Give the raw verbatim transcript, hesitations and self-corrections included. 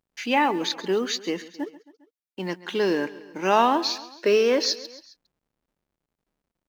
fjouwer skriuwstiften yn 'e kleur rôs, pears